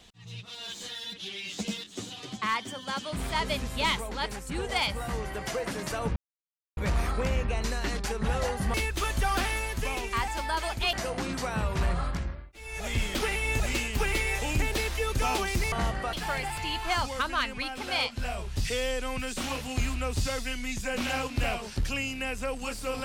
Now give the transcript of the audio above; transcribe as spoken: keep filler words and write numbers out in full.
Add to level seven. Yes, let's do this. We ain't got nothing to lose. Put your hands in. Add to level eight. So we rollin'. Win, win, win. And if you going in for a steep hill, come on, recommit. Head on the swivel, you know serving me's a no-no. Clean as a whistle.